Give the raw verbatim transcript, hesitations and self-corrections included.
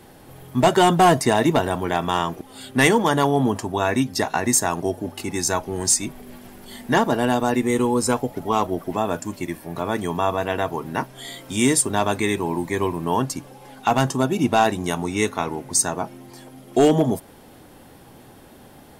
Mbagamba nti ali balamula mangu, naye omwana w'omuntu bw'alijja alisanga okukkiriza ku nsi. N'abalala abaali beerowoozaako ku bwabwe okuba abatuukirivu nga banyooma abalala bonna, Yesu n'abagerera olugero luno nti abantu babiri baalinnya mu yeekaalu okusaba, omu mu